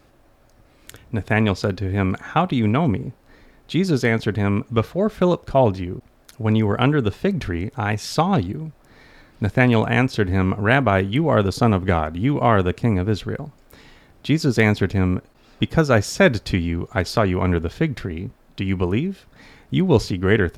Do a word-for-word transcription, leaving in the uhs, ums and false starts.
Nathanael said to him, "How do you know me?" Jesus answered him, "Before Philip called you, when you were under the fig tree, I saw you." Nathanael answered him, "Rabbi, you are the Son of God. You are the King of Israel." Jesus answered him, "Because I said to you, I saw you under the fig tree, do you believe? You will see greater